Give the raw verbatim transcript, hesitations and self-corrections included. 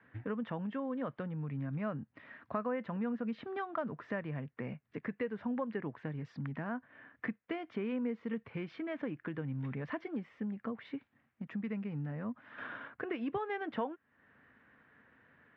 여러분 정조원이 어떤 인물이냐면 과거에 정명석이 십 년간 옥살이 할 때 이제 그때도 성범죄로 옥살이했습니다. 그때 제이엠에스를 대신해서 이끌던 인물이에요. 사진 있습니까 혹시? 준비된 게 있나요? 근데 이번에는 정